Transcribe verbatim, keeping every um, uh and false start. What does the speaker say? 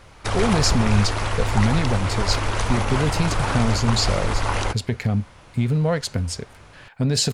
All this means that for many renters, the ability to house themselves has become even more expensive, and this of